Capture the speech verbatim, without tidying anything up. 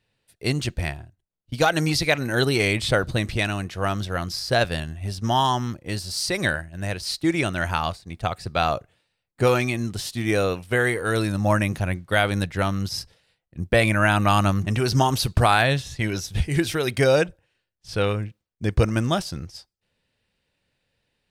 in Japan. He got into music at an early age, started playing piano and drums around seven. His mom is a singer, and they had a studio in their house, and he talks about going in the studio very early in the morning, kind of grabbing the drums and banging around on them. And to his mom's surprise, he was he was really good, so they put him in lessons.